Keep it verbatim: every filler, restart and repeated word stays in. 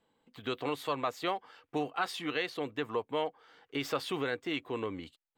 de transformation pour assurer son développement et sa souveraineté économique.